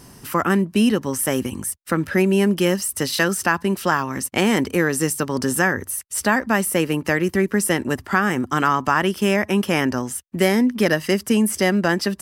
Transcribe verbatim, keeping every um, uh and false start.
For unbeatable savings, from premium gifts to show-stopping flowers and irresistible desserts, start by saving thirty-three percent with Prime on all body care and candles. Then get a fifteen-stem bunch of